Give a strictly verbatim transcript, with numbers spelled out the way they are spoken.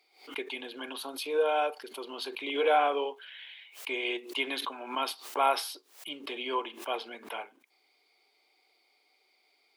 que tienes menos ansiedad, que estás más equilibrado, que tienes como más paz interior y paz mental.